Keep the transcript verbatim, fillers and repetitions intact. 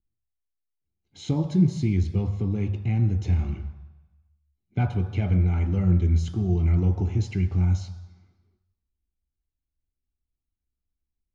Salton Sea is both the lake and the town. That's what Kevin and I learned in school in our local history class.